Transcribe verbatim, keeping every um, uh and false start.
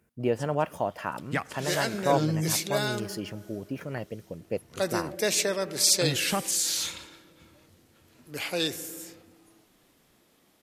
เดี๋ยวธนวัฒน์ขอถามพนักงานกล้องนะครับว่ามีสีชมพูที่ข้างในเป็นขนเป็ดหรือเปล่า